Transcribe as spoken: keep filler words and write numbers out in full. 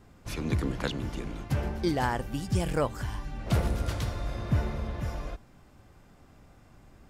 De que me estás mintiendo. La ardilla roja.